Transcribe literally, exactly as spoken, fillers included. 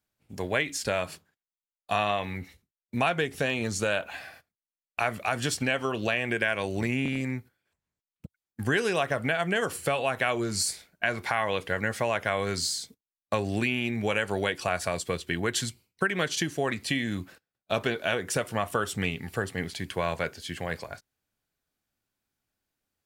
the weight stuff, um, my big thing is that I've I've just never landed at a lean. Really, like I've ne- I've never felt like I was, as a powerlifter, I've never felt like I was a lean whatever weight class I was supposed to be, which is pretty much two forty-two up at, except for my first meet. My first meet was two twelve at the two twenty class.